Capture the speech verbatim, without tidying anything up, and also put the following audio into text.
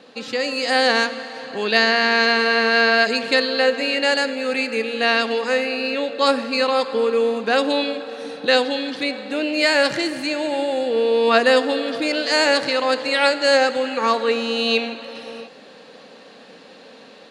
شيئا أولئك الذين لم يرد الله أن يطهر قلوبهم لهم في الدنيا خزي ولهم في الآخرة عذاب عظيم.